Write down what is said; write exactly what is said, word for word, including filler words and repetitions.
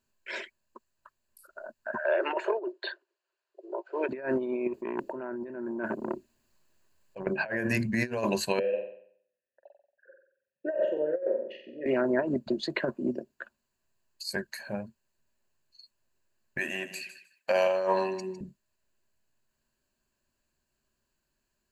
المفروض المفروض يعني يكون عندنا منها. طب الحاجة دي كبيرة ولا صغيرة؟ لا صغيرة مش كبيرة، يعني عادي بتمسكها بإيدك. امسكها بإيدي. أم...